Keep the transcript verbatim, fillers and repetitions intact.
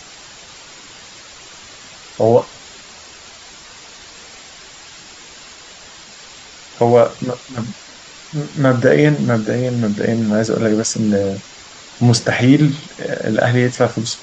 هو هو م- م- مبدئيا مبدئيا مبدئيا انا عايز اقول لك بس ان مستحيل الاهلي يدفع فلوس